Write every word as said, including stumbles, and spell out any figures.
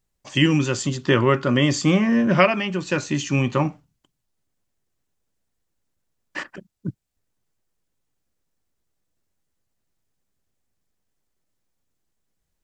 Filmes assim de terror também, assim, raramente você assiste um, então.